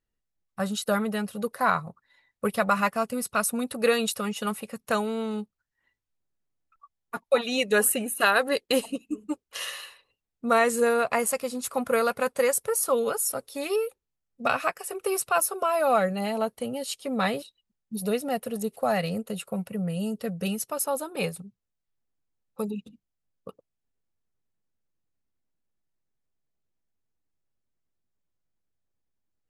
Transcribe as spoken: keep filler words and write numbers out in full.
A gente dorme dentro do carro, porque a barraca ela tem um espaço muito grande, então a gente não fica tão acolhido assim, sabe? Mas ah, essa que a gente comprou, ela é para três pessoas, só que barraca sempre tem espaço maior, né? Ela tem acho que mais uns dois metros e quarenta de comprimento, é bem espaçosa mesmo. Quando...